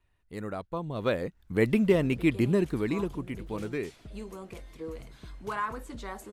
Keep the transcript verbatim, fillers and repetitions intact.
என்னோட அப்பா அம்மாவ வெட்டிங் டே அன்னிக்கு டின்னருக்கு வெளியில கூட்டிட்டு போனது